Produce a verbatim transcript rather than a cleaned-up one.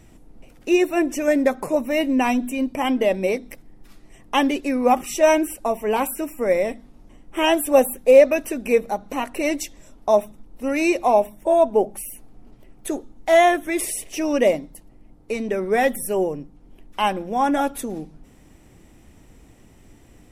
Even during the COVID nineteen pandemic and the eruptions of La Soufrière, Hans was able to give a package of three or four books to every student in the red zone and one or two